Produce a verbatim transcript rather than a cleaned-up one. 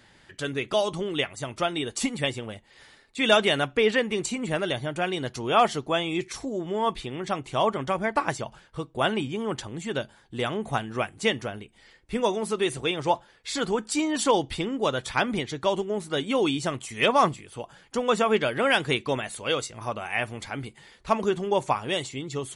针对高通两项专利的侵权行为。据了解呢，被认定侵权的两项专利呢，主要是关于触摸屏上调整照片大小和管理应用程序的两款软件专利。苹果公司对此回应说，试图禁售苹果的产品是高通公司的又一项绝望举措。中国消费者仍然可以购买所有型号的 iPhone 产品，他们会通过法院寻求